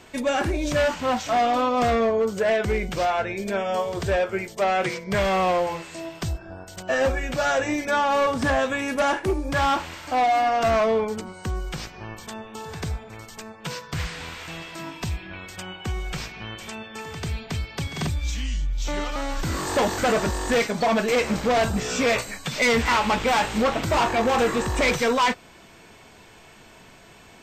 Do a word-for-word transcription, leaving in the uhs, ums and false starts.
Everybody knows, everybody knows, everybody knows. Everybody knows, everybody knows. So fed up and sick, I vomited it and blood and shit in and out my gut. What the fuck, I wanna just take your life.